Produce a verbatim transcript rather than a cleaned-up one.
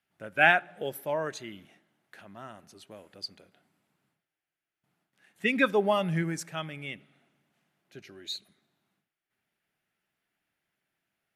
that that authority commands as well, doesn't it? Think of the one who is coming in to Jerusalem.